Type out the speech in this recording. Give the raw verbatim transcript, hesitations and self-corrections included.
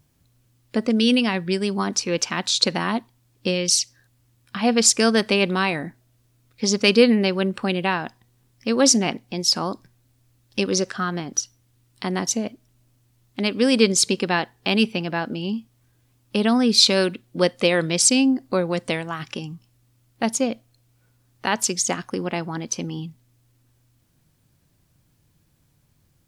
But the meaning I really want to attach to that is I have a skill that they admire. Because if they didn't, they wouldn't point it out. It wasn't an insult. It was a comment. And that's it. And it really didn't speak about anything about me. It only showed what they're missing or what they're lacking. That's it. That's exactly what I want it to mean.